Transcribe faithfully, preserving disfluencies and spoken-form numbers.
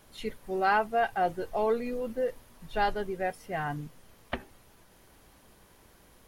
Circolava ad Hollywood già da diversi anni.